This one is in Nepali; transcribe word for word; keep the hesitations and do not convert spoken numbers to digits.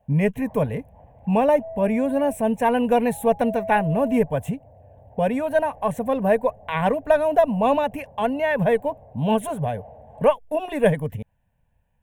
नेतृत्वले मलाई परियोजना सञ्चालन गर्ने स्वतन्त्रता नदिएपछि परियोजना असफल भएको आरोप लगाउँदा ममाथि अन्याय भएको महसुस भयो र उम्लिरहेको थिएँ।